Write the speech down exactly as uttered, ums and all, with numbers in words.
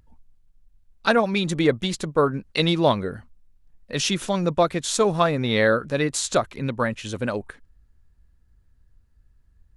I don't mean to be a beast of burden any longer," as she flung the bucket so high in the air that it stuck in the branches of an oak.